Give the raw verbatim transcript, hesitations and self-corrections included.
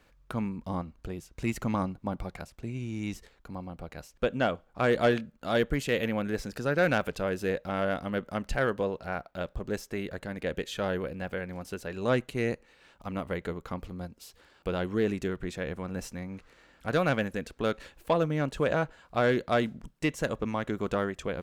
come on, please. Please come on my podcast. Please come on my podcast. But no, I I, I appreciate anyone who listens because I don't advertise it. Uh, I'm a, I'm terrible at uh, publicity. I kind of get a bit shy whenever anyone says I like it. I'm not very good with compliments, but I really do appreciate everyone listening. I don't have anything to plug. Follow me on Twitter. I, I did set up a My Google Diary Twitter